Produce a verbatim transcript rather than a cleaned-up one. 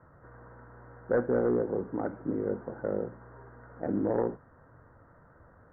That area was much nearer for her and more